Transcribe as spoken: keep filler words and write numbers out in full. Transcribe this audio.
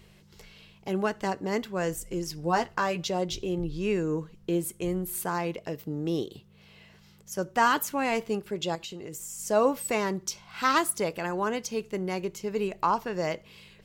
And what that meant was, is what I judge in you is inside of me. So that's why I think projection is so fantastic. And I want to take the negativity off of it,